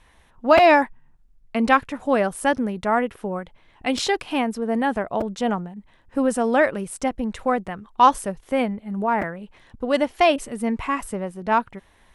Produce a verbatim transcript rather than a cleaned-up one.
Where?" And Doctor Hoyle suddenly darted forward and shook hands with another old gentleman, who was alertly stepping toward them, also thin and wiry, but with a face as impassive as the doctor.